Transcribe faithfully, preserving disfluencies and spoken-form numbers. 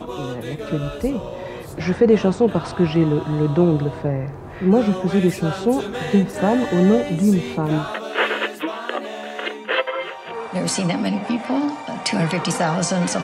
l'actualité. Je fais des chansons parce que j'ai le, le don de le faire. Moi, je faisais des chansons d'une femme au nom d'une femme. Never seen that many people, two hundred fifty thousand.